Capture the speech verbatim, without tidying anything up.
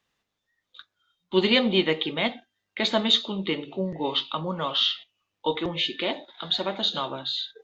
Podríem dir de Quimet que està més content que un gos amb un os o que un xiquet amb sabates noves.